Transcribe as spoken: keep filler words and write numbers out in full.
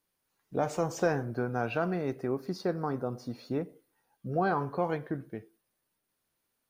L'assassin de n'a jamais été officiellement identifié, moins encore inculpé.